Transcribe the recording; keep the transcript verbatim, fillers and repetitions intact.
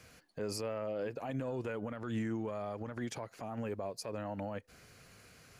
is uh, I know that whenever you uh, whenever you talk fondly about Southern Illinois,